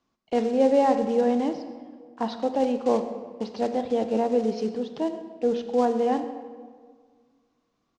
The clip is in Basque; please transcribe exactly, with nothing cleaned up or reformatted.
Erliebeak dioenez, askotariko estrategiak erabili zituzten eskualdean